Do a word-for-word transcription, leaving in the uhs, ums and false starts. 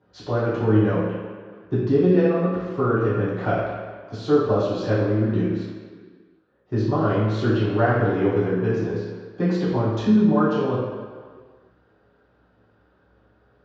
Explanatory note: the dividend on the preferred had been cut, the surplus was heavily reduced. His mind, searching rapidly over their business, fixed upon two marginal